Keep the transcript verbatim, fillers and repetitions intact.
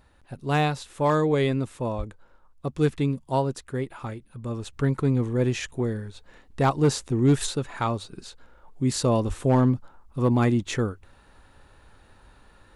At last, far away in the fog, uplifting all its great height above a sprinkling of reddish squares, doubtless the roofs of houses, we saw the form of a mighty church.